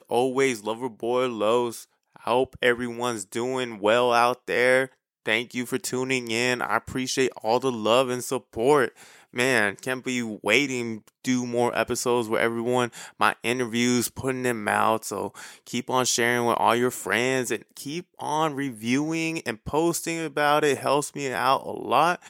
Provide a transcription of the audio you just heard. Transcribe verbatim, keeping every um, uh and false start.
always, Loverboy Los. I hope everyone's doing well out there. Thank you for tuning in. I appreciate all the love and support. Man, can't be waiting to do more episodes with everyone, my interviews, putting them out. So keep on sharing with all your friends and keep on reviewing and posting about it. It helps me out a lot.